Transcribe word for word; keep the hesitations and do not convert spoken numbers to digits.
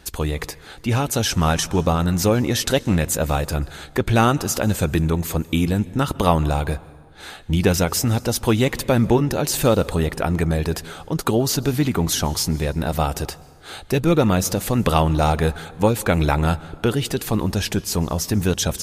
Projekt. Die Harzer Schmalspurbahnen sollen ihr Streckennetz erweitern. Geplant ist eine Verbindung von Elend nach Braunlage. Niedersachsen hat das Projekt beim Bund als Förderprojekt angemeldet und große Bewilligungschancen werden erwartet. Der Bürgermeister von Braunlage, Wolfgang Langer, berichtet von Unterstützung aus dem Wirtschaftsministerium.